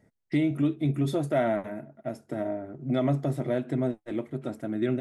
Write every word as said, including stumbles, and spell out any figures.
Sí, inclu- incluso hasta, hasta, nada más para cerrar el tema de Lovecraft, hasta me dieron